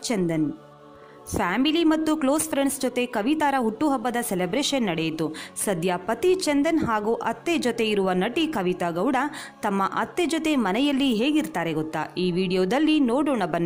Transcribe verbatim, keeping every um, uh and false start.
Chandan. Family ಮತ್ತು close friends ಜೊತೆ ಕವಿತಾರ ಹುಟ್ಟುಹಬ್ಬದ ಸೆಲೆಬ್ರೇಷನ್ ನಡೆಯಿತು. ಸದ್ಯ ಪತಿ ಚಂದನ್ ಹಾಗೂ ಅತ್ತೆ ಜೊತೆ ಇರುವ ನಟಿ ಕವಿತಾ ಗೌಡ ತಮ್ಮ ಅತ್ತೆ ಜೊತೆ ಮನೆಯಲ್ಲಿ ಹೇಗಿರ್ತಾರೆ ಗೊತ್ತಾ? ಈ ವಿಡಿಯೋದಲ್ಲಿ ನೋಡೋಣ ಬನ್ನಿ.